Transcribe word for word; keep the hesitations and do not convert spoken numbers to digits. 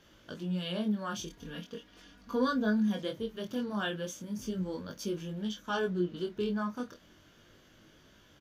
dünyaya nümayiş etdirməkdir. Komandanın hədəfi Vətən müharibəsinin simvoluna çevrilmiş Xarı bülbülü beynəlxalq